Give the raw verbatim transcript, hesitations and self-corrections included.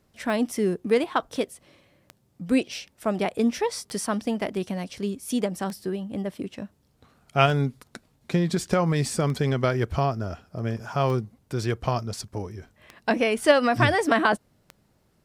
trying to really help kids bridge from their interest to something that they can actually see themselves doing in the future. And can you just tell me something about your partner? I mean, how does your partner support you? Okay, so my partner is my husband.